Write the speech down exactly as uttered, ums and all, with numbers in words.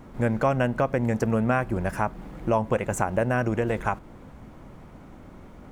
เงินก้อนนั้นก็เป็นเงินจำนวนมากอยู่นะครับลองเปิดเอกสารด้านหน้าดูได้เลยครับ